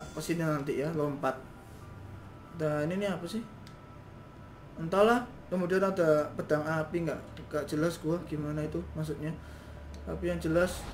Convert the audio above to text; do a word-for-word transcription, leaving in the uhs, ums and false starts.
ke sini nanti ya, lompat. Dan ini apa sih? Entahlah. Kemudian ada pedang api, nggak nggak jelas gua gimana itu maksudnya. Tapi yang jelas